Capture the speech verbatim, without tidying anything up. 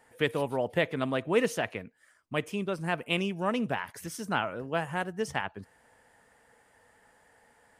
fifth overall pick. And I'm like, wait a second. My team doesn't have any running backs. This is not, how did this happen?